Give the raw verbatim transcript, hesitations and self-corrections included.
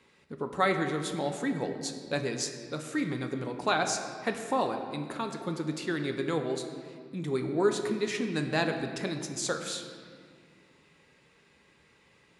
The proprietors of small freeholds, that is, the freemen of the middle class, had fallen, in consequence of the tyranny of the nobles, into a worse condition than that of the tenants and serfs.